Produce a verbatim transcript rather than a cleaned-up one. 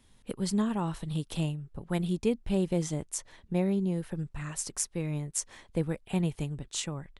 It was not often he came, but when he did pay visits, Mary knew from past experience they were anything but short.